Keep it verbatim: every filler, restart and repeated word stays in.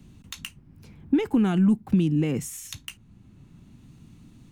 make una look me less.